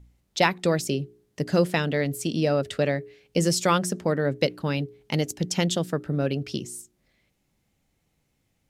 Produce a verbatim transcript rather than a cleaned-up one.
Jack Dorsey, the co-founder and C E O of Twitter, is a strong supporter of Bitcoin and its potential for promoting peace.